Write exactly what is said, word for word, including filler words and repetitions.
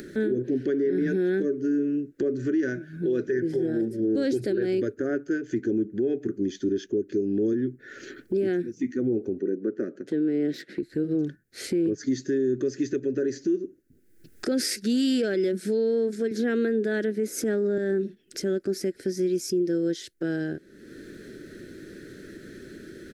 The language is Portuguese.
hum. o acompanhamento uhum. pode, pode variar. Uhum. Ou até Exato. com o puré de batata, fica muito bom, porque misturas com aquele molho yeah. e fica bom com puré de batata. Também acho que fica bom. Sim. Conseguiste, conseguiste apontar isso tudo? Consegui, olha, vou, vou-lhe já mandar a ver se ela, se ela consegue fazer isso ainda hoje para...